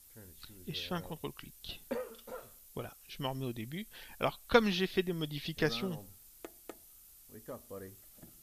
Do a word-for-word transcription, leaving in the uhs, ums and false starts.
et je fais un contrôle-clic. Voilà, je me remets au début. Alors comme j'ai fait des modifications... Wake up, buddy.